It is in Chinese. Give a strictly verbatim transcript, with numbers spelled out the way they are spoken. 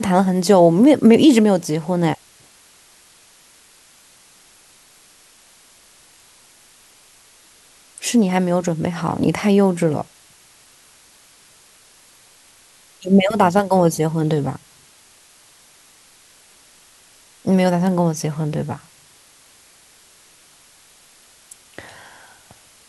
谈了很久，我们没没一直没有结婚哎。是你还没有准备好，你太幼稚了，你没有打算跟我结婚对吧？你没有打算跟我结婚对吧？